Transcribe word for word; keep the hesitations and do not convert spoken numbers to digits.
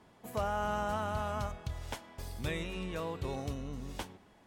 发没有懂，